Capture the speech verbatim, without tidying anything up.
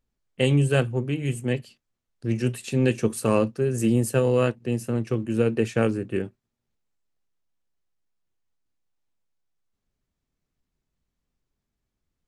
En güzel hobi yüzmek. Vücut için de çok sağlıklı. Zihinsel olarak da insanı çok güzel deşarj ediyor.